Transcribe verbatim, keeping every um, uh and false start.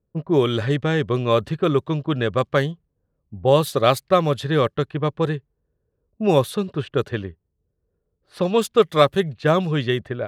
କୁ ଓହ୍ଲାଇବା ଏବଂ ଅଧିକ ଲୋକଙ୍କୁ ନେବା ପାଇଁ ବସ୍ ରାସ୍ତା ମଝିରେ ଅଟକିବା ପରେ ମୁଁ ଅସନ୍ତୁଷ୍ଟ ଥିଲି। ସମସ୍ତ ଟ୍ରାଫିକ୍ ଜାମ୍ ହୋଇଯାଇଥିଲା।